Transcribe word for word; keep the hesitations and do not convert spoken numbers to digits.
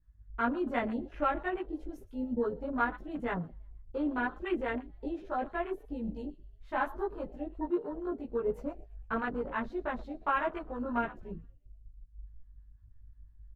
আমি জানি সরকারি কিছু স্কিম বলতে মাতৃযান। এই মাতৃযান এই সরকারি স্কিমটি স্বাস্থ্যক্ষেত্রে খুবই উন্নতি করেছে আমাদের আশেপাশে পাড়াতে কোনো মাতৃ।